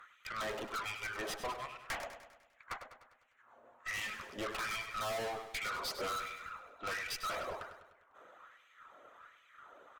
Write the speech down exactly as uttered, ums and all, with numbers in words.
to make it really visible. And you can now close the layer style.